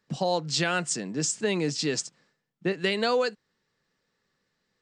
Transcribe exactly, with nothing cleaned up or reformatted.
Paul Johnson. This thing is just, they, they know what